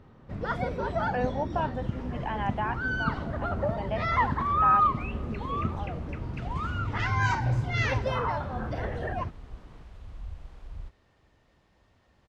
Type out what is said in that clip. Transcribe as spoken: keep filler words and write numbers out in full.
Europa beginnt mit einer Datenbank und einem verlässlichen Ladesystem aus.